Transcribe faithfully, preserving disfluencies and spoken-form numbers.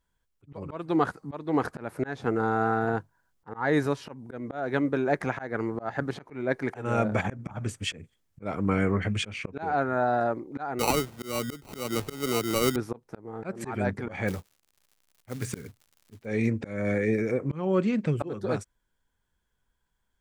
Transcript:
ب- التونة. برضو ما اخت- برضو ما اختلفناش. انا انا عايز اشرب جنبها جنب الاكل حاجه، انا ما بحبش اكل الاكل انا كده. بحب احبس بشاي، لا ما ما بحبش اشرب لا كده. انا لا انا عاوز بيبسي ولا سيفن ولا ايه بالظبط مع, هات مع سيفن الاكل. تبقى حلو، بحب سيفن. انت ايه انت إيه؟ ما هو دي انت طب وذوقك الت- بقى.